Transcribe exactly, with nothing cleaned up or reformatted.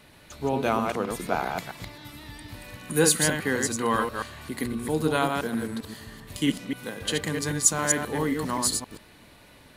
roll down towards the back. This ramp here is a door. You can fold it up and keep the chickens inside, or you can also